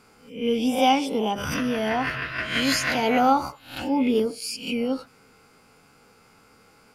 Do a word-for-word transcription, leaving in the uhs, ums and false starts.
le visage de la prieure, jusqu'alors trouble et obscur,